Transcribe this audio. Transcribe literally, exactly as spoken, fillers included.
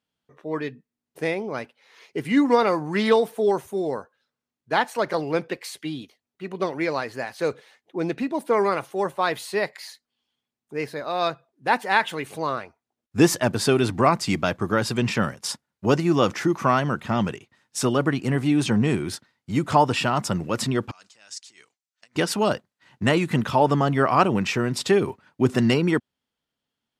reported thing. Like if you run a real four four, that's like Olympic speed. People don't realize that. So when the people throw around a four five six, they say, uh, that's actually flying. This episode is brought to you by Progressive Insurance. Whether you love true crime or comedy, celebrity interviews or news, you call the shots on what's in your podcast queue. And guess what? Now you can call them on your auto insurance too with the Name Your